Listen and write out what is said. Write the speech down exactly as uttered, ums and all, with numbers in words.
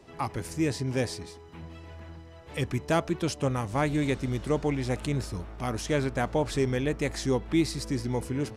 Απευθείας συνδέσεις. Επιτάπητο στο ναυάγιο για τη Μητρόπολη Ζακίνθου. Παρουσιάζεται απόψε η μελέτη αξιοποίησης της δημοφιλούς